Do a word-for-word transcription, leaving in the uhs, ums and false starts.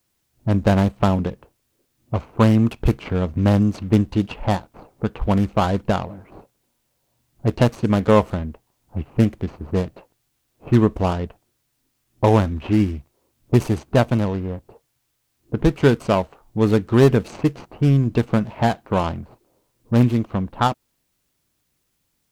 And then I found it, a framed picture of men's vintage hats for twenty-five dollars. I texted my girlfriend, "I think this is it." She replied, "O M G, this is definitely it." The picture itself was a grid of sixteen different hat drawings, ranging from top